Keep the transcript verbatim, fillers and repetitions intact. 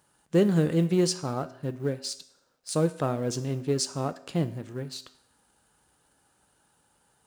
Then her envious heart had rest, so far as an envious heart can have rest.